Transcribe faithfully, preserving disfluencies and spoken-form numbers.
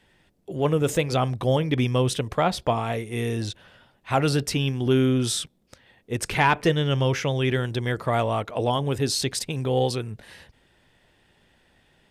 One of the things I'm going to be most impressed by is how does a team lose its captain and emotional leader in Damir Kreilach, along with his sixteen goals and